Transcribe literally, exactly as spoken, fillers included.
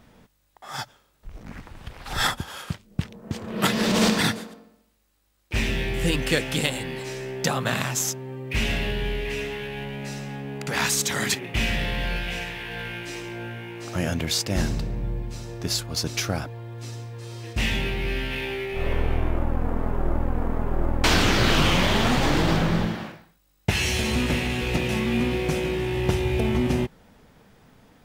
Think again, dumbass. Bastard. I understand. This was a trap.